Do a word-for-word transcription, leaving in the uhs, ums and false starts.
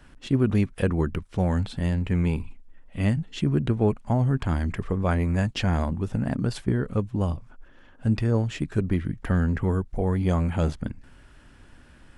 She would leave Edward to Florence and to me, and she would devote all her time to providing that child with an atmosphere of love until she could be returned to her poor young husband.